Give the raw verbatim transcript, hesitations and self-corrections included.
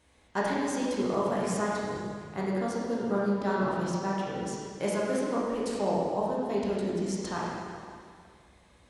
A tendency to overexcitement and the consequent running down of its batteries is a physical pitfall often fatal to this type.